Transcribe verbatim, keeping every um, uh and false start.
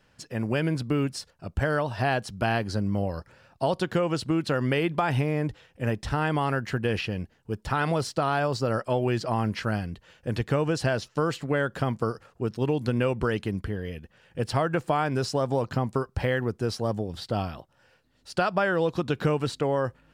and women's boots, apparel, hats, bags, and more. All Tecovas boots are made by hand in a time-honored tradition with timeless styles that are always on trend. And Tecovas has first wear comfort with little to no break-in period. It's hard to find this level of comfort paired with this level of style. Stop by your local Tecovas store